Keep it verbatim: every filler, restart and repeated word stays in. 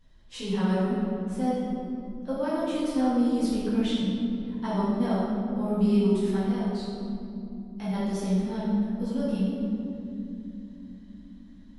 She, however, said, "Uh, Why don't you tell me you speak Russian? I won't know, or be able to find out." And at the same time was looking.